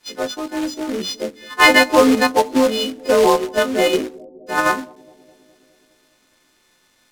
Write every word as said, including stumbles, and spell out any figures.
Se você for turista, ainda corrida por turista, eu amo também, tá?